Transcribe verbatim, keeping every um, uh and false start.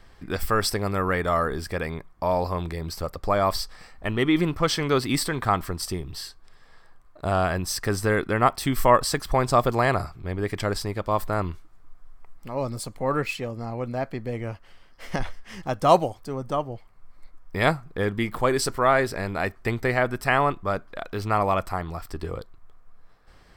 the first thing on their radar is getting all home games throughout the playoffs, and maybe even pushing those Eastern Conference teams. Uh, and because they're they're not too far, six points off Atlanta. Maybe they could try to sneak up off them. Oh, and the Supporters Shield now, wouldn't that be big? A, a double, do a double. Yeah, it'd be quite a surprise, and I think they have the talent, but there's not a lot of time left to do it.